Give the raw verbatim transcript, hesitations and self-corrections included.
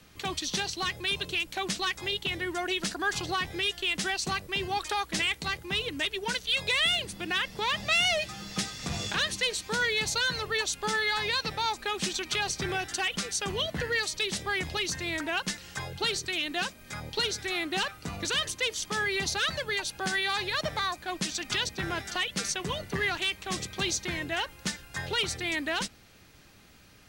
Coaches just like me, but can't coach like me, can't do road heaver commercials like me, can't dress like me, walk, talk, and act like me, and maybe won a few games, but not quite me. I'm Steve Spurrier, I'm the real Spurrier. All the other ball coaches are just imitating, so won't the real Steve Spurrier please stand up? Please stand up, please stand up, because I'm Steve Spurrier, I'm the real Spurrier. All the other ball coaches are just imitating, so won't the real head coach please stand up? Please stand up.